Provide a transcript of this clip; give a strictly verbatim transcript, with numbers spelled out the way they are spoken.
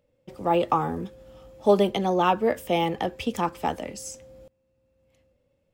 right arm, holding an elaborate fan of peacock feathers.